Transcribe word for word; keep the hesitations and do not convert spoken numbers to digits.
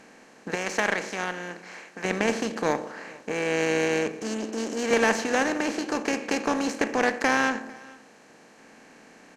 de esa región de México. Eh, y, y, y de la Ciudad de México, ¿qué, qué comiste por acá?